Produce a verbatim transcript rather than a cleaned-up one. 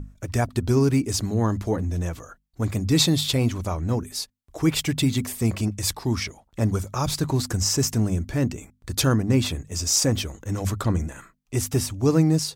Adaptability is more important than ever. When conditions change without notice, quick strategic thinking is crucial. And with obstacles consistently impending, determination is essential in overcoming them. It's this willingness,